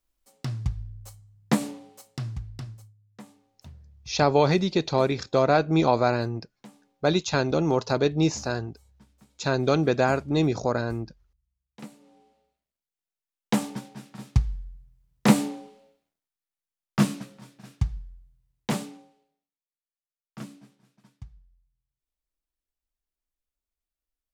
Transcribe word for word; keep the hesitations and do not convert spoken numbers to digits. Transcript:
شواهدی که تاریخ دارد می آورند، ولی چندان مرتبط نیستند، چندان به درد نمی خورند.